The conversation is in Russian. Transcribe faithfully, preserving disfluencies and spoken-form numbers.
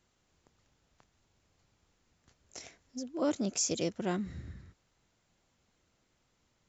сборник серебра